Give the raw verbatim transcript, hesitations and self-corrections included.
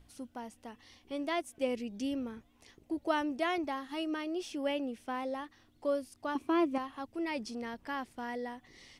superstar, and that's the Redeemer. Kukua mdanda haimaanishi we ni fala, cause kwa Father hakuna jina kaa fala.